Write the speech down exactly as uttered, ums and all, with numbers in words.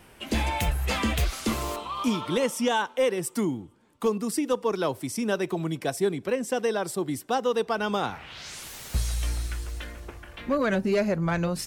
Iglesia Eres Tú, conducido por la Oficina de Comunicación y Prensa del Arzobispado de Panamá. Muy buenos días, hermanos